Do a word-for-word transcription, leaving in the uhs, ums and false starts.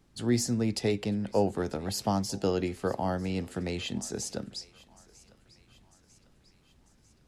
has recently taken over the responsibility for Army information systems.